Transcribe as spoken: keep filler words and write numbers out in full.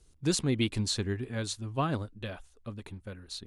This may be considered as the violent death of the Confederacy.